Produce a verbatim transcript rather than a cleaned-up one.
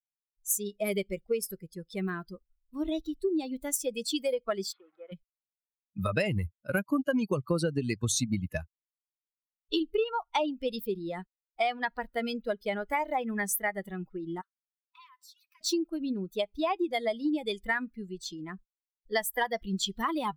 Sì, ed è per questo che ti ho chiamato. Vorrei che tu mi aiutassi a decidere quale scegliere. Va bene, raccontami qualcosa delle possibilità. Il primo è in periferia. È un appartamento al piano terra in una strada tranquilla. È a circa cinque minuti a piedi dalla linea del tram più vicina. La strada principale ha